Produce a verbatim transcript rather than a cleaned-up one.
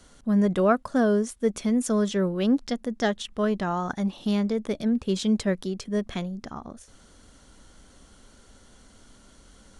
When the door closed, the tin soldier winked at the Dutch boy doll and handed the imitation turkey to the penny dolls.